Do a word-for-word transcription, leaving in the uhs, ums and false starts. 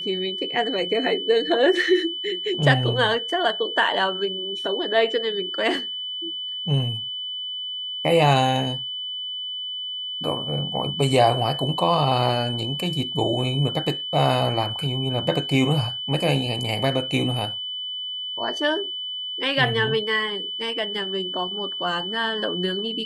thì mình thích ăn mấy cái hải dương hơn. Ừ. Chắc cũng là chắc là cũng tại là mình sống ở đây cho nên mình quen. Ừ. Cái à, gọi, gọi, bây giờ ngoài cũng có à, những cái dịch vụ như mà barbecue, à, làm cái như là barbecue nữa hả, mấy cái nhà hàng barbecue nữa hả? Có chứ, ngay gần nhà Ừ. mình này, ngay gần nhà mình có một quán à, lẩu nướng bi bi